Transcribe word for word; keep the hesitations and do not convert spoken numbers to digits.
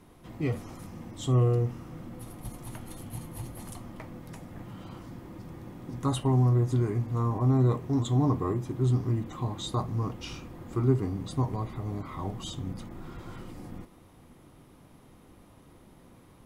yeah, so that's what I want to be able to do. Now I know that once I'm on a boat it doesn't really cost that much for living. It's not like having a house and